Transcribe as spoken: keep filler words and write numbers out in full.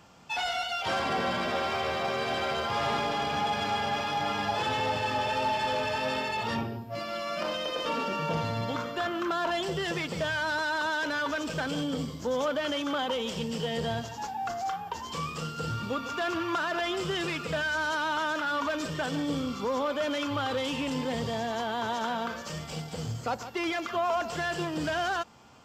புத்தன் மறைந்து விட்டான், அவன் தன் போதனை மறைகின்றதா? புத்தன் மறைந்து விட்டான், அவன் தன் போதனை மறைகின்றதா? சத்தியம் தோற்றதுண்டா?